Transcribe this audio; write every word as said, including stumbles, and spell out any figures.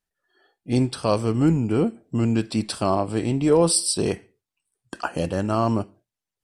In Travemünde mündet die Trave in die Ostsee, daher der Name.